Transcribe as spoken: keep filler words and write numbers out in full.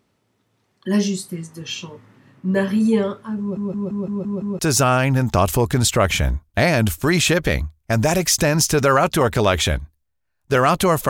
La justesse de champ n'a rien à voir. Design and thoughtful construction, and free shipping, and that extends to their outdoor collection. Their outdoor